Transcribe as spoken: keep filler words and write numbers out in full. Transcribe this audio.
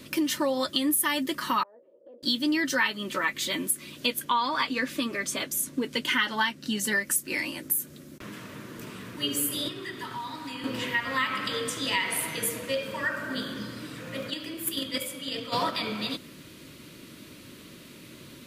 control inside the car, even your driving directions. It's all at your fingertips with the Cadillac user experience. We've seen that the all-new Cadillac A T S is fit for a queen, but you can see this vehicle and many